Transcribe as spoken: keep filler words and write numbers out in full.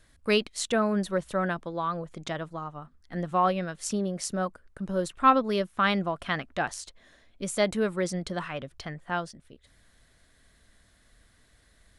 Great stones were thrown up along with the jet of lava, and the volume of seeming smoke, composed probably of fine volcanic dust, is said to have risen to the height of ten thousand feet.